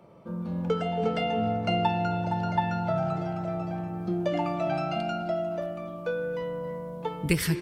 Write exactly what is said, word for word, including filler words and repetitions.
Deja